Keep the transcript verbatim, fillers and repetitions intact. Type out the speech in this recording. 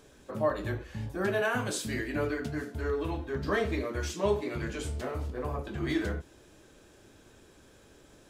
a party. They're they're in an atmosphere. You know, they're they're they're a little they're drinking or they're smoking or they're just no, they don't have to do either.